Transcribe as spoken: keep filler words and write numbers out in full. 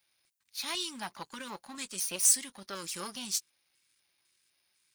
社員が心を込めて接することを表現し